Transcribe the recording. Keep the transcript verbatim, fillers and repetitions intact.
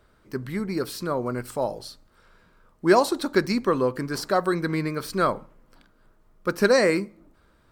the beauty of snow when it falls. We also took a deeper look in discovering the meaning of snow. But today,